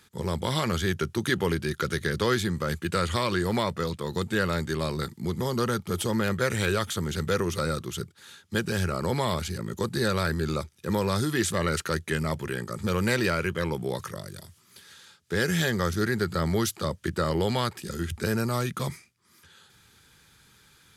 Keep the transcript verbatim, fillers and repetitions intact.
ollaan pahana siitä, että tukipolitiikka tekee toisinpäin. Pitäisi haalia omaa peltoa kotieläintilalle, mutta me on todettu, että se on meidän perheen jaksamisen perusajatus, että me tehdään oma asiamme kotieläimillä ja me ollaan hyvissä väleissä kaikkien naapurien kanssa. Meillä on neljä eri pellonvuokraajaa. Perheen kanssa yritetään muistaa pitää lomat ja yhteinen aika.